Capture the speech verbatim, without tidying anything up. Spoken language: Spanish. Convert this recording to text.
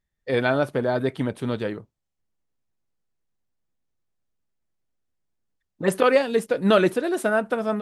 Eran las peleas de Kimetsu no Yaiba. La historia, la histo- no, la historia la están tratando